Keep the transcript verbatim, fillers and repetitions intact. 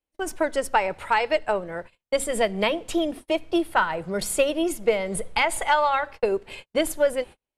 It was purchased by a private owner. This is a nineteen fifty-five Mercedes-Benz S L R coupe. This was an